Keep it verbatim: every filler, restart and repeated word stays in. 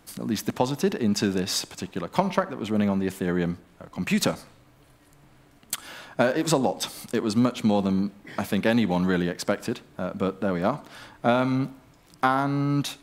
at least deposited into this particular contract that was running on the Ethereum uh, computer. Uh, it was a lot. It was much more than I think anyone really expected, uh, but there we are. Um, and